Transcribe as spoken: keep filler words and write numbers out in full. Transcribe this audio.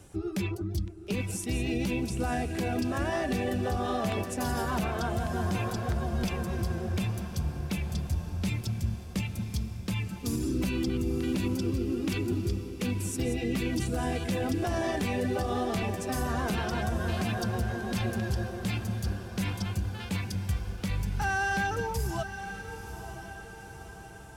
It seems like a mighty long time. Ooh, it seems like a mighty long time. Oh.